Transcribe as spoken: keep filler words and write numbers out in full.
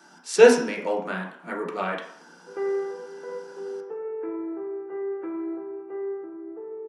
"Certainly, old man," I replied.